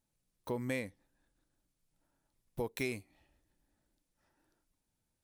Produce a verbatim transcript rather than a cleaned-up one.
con me, poiché,